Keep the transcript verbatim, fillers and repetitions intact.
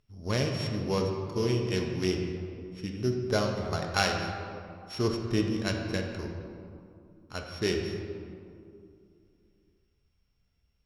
When she was going away, she looked down in my eyes, so steady and gentle, and said,